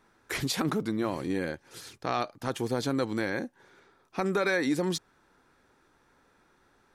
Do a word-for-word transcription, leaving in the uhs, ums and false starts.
괜찮거든요. 예. 다, 다 조사하셨나 보네. 한 달에 이삼십,